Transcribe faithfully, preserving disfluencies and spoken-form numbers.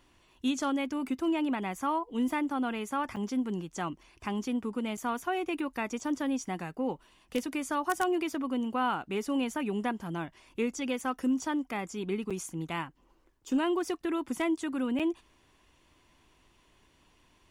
이전에도 교통량이 많아서 운산터널에서 당진분기점, 당진부근에서 서해대교까지 천천히 지나가고 계속해서 화성휴게소 부근과 매송에서 용담터널, 일찍에서 금천까지 밀리고 있습니다. 중앙고속도로 부산 쪽으로는